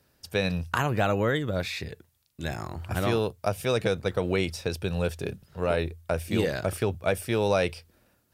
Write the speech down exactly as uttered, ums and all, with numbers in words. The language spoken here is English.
It's been. I don't gotta worry about shit now. I, I feel. Don't. I feel like a like a weight has been lifted. Right. I feel. Yeah. I feel. I feel like